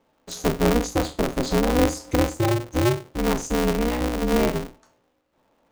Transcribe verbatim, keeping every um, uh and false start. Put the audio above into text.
Los futbolistas profesionales crecen en Maximilian Mell.